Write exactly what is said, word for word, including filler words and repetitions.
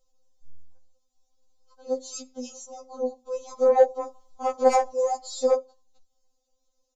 Включи песню группы Европа «Обратный отсчет».